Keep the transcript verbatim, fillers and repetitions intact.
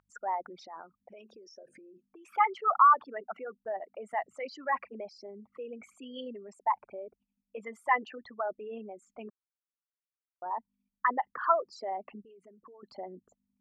squared Michelle. Thank you, Sophie. The central argument of your book is that social recognition, feeling seen and respected, is as central to well-being as things were, and that culture can be as important.